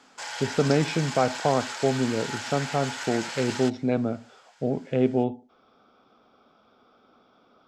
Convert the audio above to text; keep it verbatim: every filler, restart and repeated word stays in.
The summation by parts formula is sometimes called Abel's lemma or Abel